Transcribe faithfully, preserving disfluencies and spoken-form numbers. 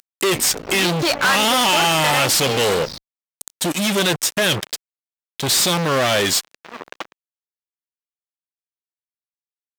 It's impossible to even attempt to summarize